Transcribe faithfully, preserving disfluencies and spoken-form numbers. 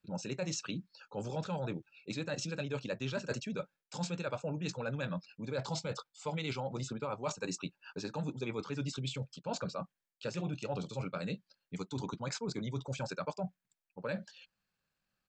C'est l'état d'esprit quand vous rentrez en rendez-vous. Et si vous, êtes un, si vous êtes un leader qui a déjà cette attitude, transmettez-la. Parfois on l'oublie parce qu'on l'a nous-mêmes. Vous devez la transmettre, former les gens, vos distributeurs à avoir cet état d'esprit. Parce que quand vous, vous avez votre réseau de distribution qui pense comme ça, qui a zéro doute qui rentre, de toute façon je vais le parrainer, et votre taux de recrutement explose, parce que le niveau de confiance est important. Vous comprenez ?